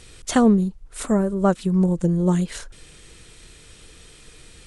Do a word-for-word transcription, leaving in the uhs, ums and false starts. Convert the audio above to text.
Tell me, for I love you more than life.